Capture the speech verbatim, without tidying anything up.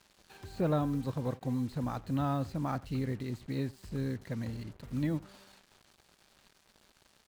سلام زخبركم سمعتنا سمعتي راديو اس بي اس كما تقنيو